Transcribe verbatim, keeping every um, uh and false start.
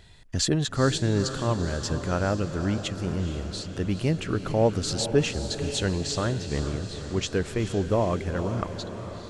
As soon as Carson and his comrades had got out of the reach of the Indians, they began to recall the suspicions concerning signs of Indians which their faithful dog had aroused.